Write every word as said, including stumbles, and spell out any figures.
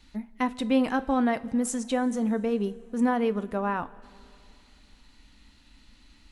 after being up all night with Missus Jones and her baby, was not able to go out.